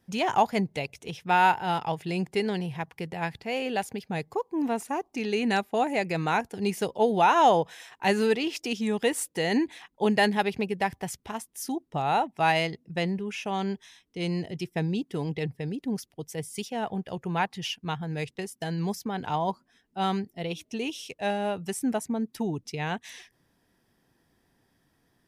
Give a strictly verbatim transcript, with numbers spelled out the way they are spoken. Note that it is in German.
dir auch entdeckt. Ich war äh, auf LinkedIn und ich habe gedacht, hey, lass mich mal gucken, was hat die Lena vorher gemacht? Und ich so, oh wow, also richtig Juristin. Und dann habe ich mir gedacht, das passt super, weil wenn du schon den, die Vermietung, den Vermietungsprozess sicher und automatisch machen möchtest, dann muss man auch ähm, rechtlich äh, wissen, was man tut, ja.